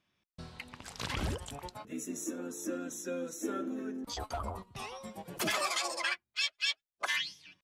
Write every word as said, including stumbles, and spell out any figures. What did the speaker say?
This is so, so, so, so good.